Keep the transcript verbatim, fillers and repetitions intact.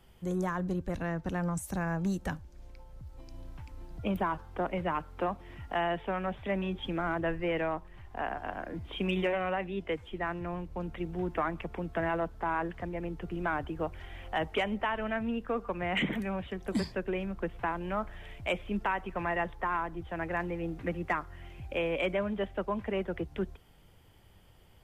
degli alberi per, per la nostra vita. Esatto, esatto, eh, sono nostri amici, ma davvero eh, ci migliorano la vita e ci danno un contributo anche appunto nella lotta al cambiamento climatico. Eh, piantare un amico, come abbiamo scelto questo claim quest'anno, è simpatico, ma in realtà dice una grande verità, eh, ed è un gesto concreto che tutti